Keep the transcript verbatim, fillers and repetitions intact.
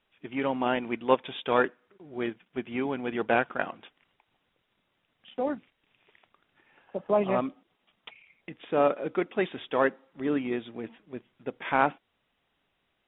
if you don't mind, we'd love to start with, with you and with your background. Sure. It's a pleasure. Um, it's uh, a good place to start really is with, with the path